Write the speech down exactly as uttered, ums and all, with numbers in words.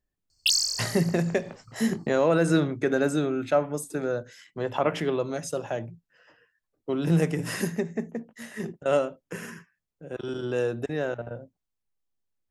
يعني هو لازم كده، لازم الشعب المصري ما, ما يتحركش غير لما يحصل حاجة. كلنا كده. اه. الدنيا.